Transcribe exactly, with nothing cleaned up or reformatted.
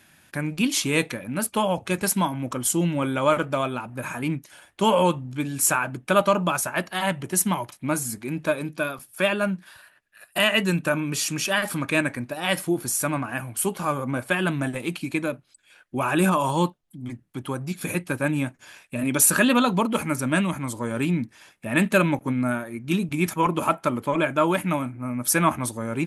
كان جيل شياكة، الناس تقعد كده تسمع ام كلثوم ولا وردة ولا عبد الحليم، تقعد بالساعة بالثلاث اربع ساعات قاعد بتسمع وبتتمزج. انت انت فعلا قاعد، انت مش مش قاعد في مكانك، انت قاعد فوق في السما معاهم. صوتها م- فعلا ملائكي كده، وعليها اهات بت- بتوديك في حتة تانية يعني. بس خلي بالك برضو احنا زمان واحنا صغيرين، يعني انت لما كنا الجيل الجديد برضو حتى اللي طالع ده، واحنا واحنا نفسنا واحنا صغيرين